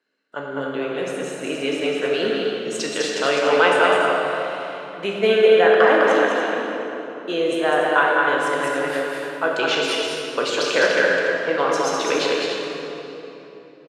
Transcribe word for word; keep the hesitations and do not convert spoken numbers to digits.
I'm not doing this. This is the easiest thing for me, is to just tell you about myself. The thing that I was asking is that I'm this kind of audacious, boisterous character in lots of situations.